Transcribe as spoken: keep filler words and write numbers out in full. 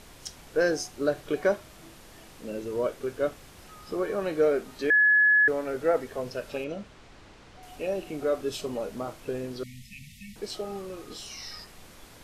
there's left clicker, and there's a right clicker. So what you want to go do, you want to grab your contact cleaner. Yeah, you can grab this from like Map Cleaners or anything. This one is